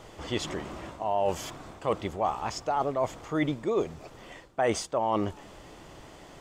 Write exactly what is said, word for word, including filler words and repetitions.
history of Cote d'Ivoire started off pretty good based on